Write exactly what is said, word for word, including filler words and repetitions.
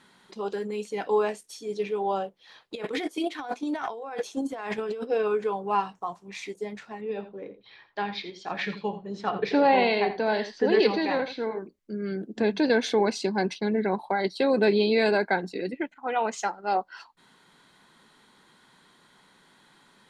头的那些 O S T， 就是我也不是经常听，但偶尔听起来的时候就会有一种哇，仿佛时间穿越回当时小时候很小的时候。对对，所以这就是嗯，对，这就是我喜欢听这种怀旧的音乐的感觉，就是它会让我想到。